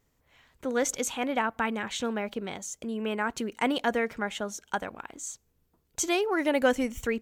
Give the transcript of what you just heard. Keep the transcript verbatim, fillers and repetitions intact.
The list is handed out by National American Mist, and you may not do any other commercials otherwise. Today, we're going to go through the three